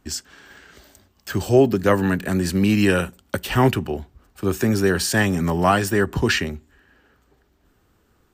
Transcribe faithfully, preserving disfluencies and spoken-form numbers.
to hold the government and these media accountable for the things they are saying and the lies they are pushing